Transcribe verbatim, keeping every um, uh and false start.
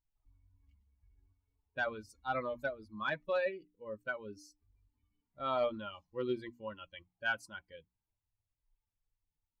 That was, I don't know if that was my play or if that was, oh no, we're losing four nothing. That's not good.